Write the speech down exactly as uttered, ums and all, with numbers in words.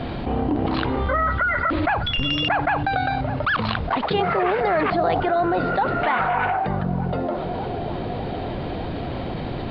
I can't go in there until I get all my stuff back.